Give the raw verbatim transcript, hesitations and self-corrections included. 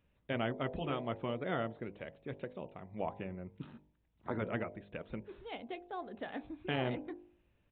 And I, I pulled out my phone. I was like, all right, I'm just going to text. Yeah, I text all the time. Walk in, and I got I got these steps. And yeah, text all the time. And